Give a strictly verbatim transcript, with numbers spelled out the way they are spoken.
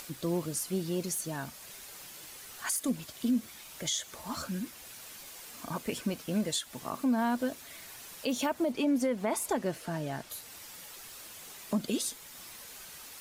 Und Doris wie jedes Jahr: Hast du mit ihm gesprochen? Ob ich mit ihm gesprochen habe? Ich habe mit ihm Silvester gefeiert. Und ich?